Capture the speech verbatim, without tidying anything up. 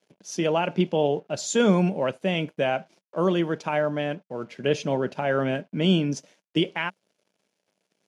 see, a lot of people assume or think that early retirement or traditional retirement means the